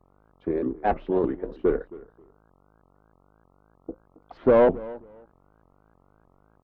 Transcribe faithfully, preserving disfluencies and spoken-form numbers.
to absolutely consider. So,